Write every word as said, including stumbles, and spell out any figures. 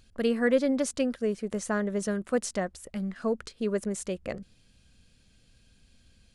but he heard it indistinctly through the sound of his own footsteps and hoped he was mistaken.